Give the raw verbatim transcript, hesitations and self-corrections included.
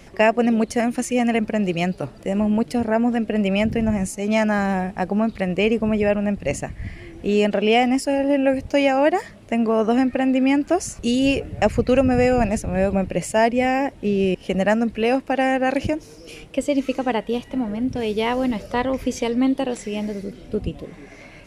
Acá ponen mucho énfasis en el emprendimiento. Tenemos muchos ramos de emprendimiento y nos enseñan a, a cómo emprender y cómo llevar una empresa. Y en realidad en eso es en lo que estoy ahora. Tengo dos emprendimientos y a futuro me veo en eso, me veo como empresaria y generando empleos para la región. ¿Qué significa para ti este momento de ya, bueno, estar oficialmente recibiendo tu, tu título?